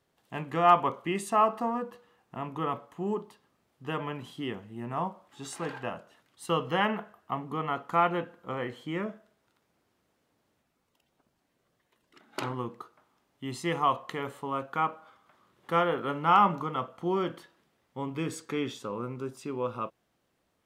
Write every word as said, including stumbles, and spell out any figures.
and grab a piece out of it. I'm gonna put them in here, you know, just like that. So then I'm gonna cut it right here. And look, you see how careful I cut, cut it, and now I'm gonna put it on this crystal and let's see what happens.